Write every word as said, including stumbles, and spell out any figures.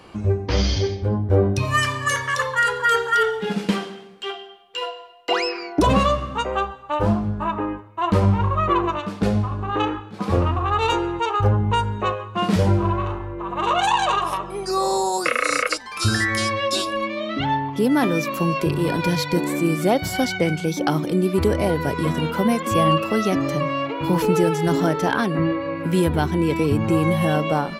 GEMALoos punkt de unterstützt Sie selbstverständlich auch individuell bei Ihren kommerziellen Projekten. Rufen Sie uns noch heute an. Wir machen Ihre Ideen hörbar.